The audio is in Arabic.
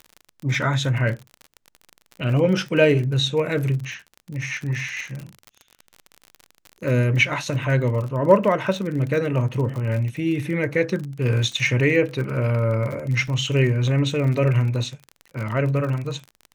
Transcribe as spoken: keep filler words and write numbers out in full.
مش احسن حاجة. يعني هو مش قليل، بس هو افريج. مش مش آه مش احسن حاجة. برضه برضه على حسب المكان اللي هتروحه. يعني في في مكاتب آه، استشارية بتبقى مش مصرية، زي مثلا دار الهندسة. آه، عارف دار الهندسة؟